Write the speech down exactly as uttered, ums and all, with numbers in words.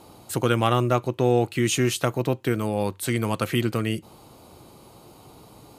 そこで学んだことを吸収したことっていうのを次のまたフィールドに